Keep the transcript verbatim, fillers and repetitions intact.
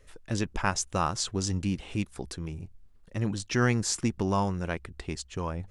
as it passed thus, was indeed hateful to me, and it was during sleep alone that I could taste joy.